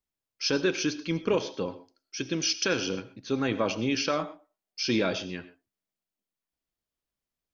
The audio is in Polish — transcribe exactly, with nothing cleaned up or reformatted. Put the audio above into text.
Przede wszystkim prosto, przy tym szczerze i co najważniejsza, przyjaźnie.